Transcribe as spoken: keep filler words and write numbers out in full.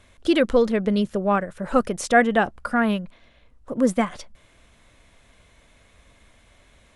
Peter pulled her beneath the water, for Hook had started up, crying, "What was that?"